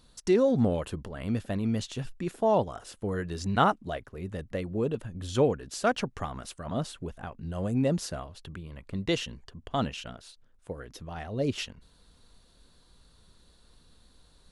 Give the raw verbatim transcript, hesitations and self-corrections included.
Still more to blame if any mischief befall us, for it is not likely that they would have extorted such a promise from us without knowing themselves to be in a condition to punish us for its violation.